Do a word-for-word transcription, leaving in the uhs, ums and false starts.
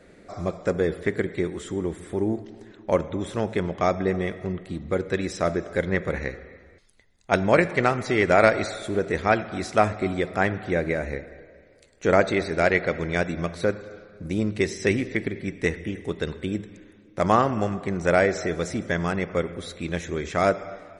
मकतब फ़िक्र के उसूल व फ़ुरू और दूसरों के मुकाबले में उनकी बरतरी साबित करने पर है। अल-मौरिद के नाम से ये इदारा इस सूरत हाल की इस्लाह के लिए कायम किया गया है। चुनांचे इस इदारे का बुनियादी मकसद दीन के सही फ़िक्र की तहक़ीक़ व तनक़ीद, तमाम मुमकिन ज़राए से वसी पैमाने पर उसकी नश्र व इशाअत,